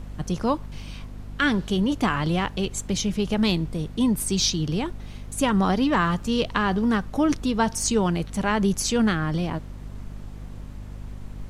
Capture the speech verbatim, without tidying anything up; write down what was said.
anche in Italia e specificamente in Sicilia siamo arrivati ad una coltivazione tradizionale